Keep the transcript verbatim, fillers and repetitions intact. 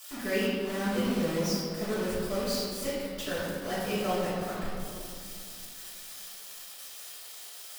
Great rounded heels covered with close, thick turf like a velvet carpet.